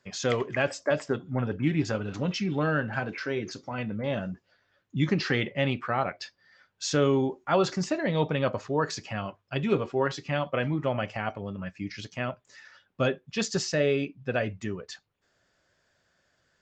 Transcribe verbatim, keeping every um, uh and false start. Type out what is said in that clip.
So that's that's the one of the beauties of it is once you learn how to trade supply and demand, you can trade any product. So I was considering opening up a Forex account. I do have a Forex account, but I moved all my capital into my futures account. But just to say that I do it.